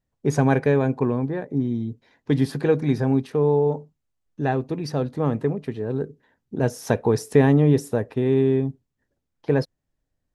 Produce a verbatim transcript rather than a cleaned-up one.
esa marca de Bancolombia y pues yo he visto que la utiliza mucho, la ha utilizado últimamente mucho, ya la, la sacó este año y está que, que las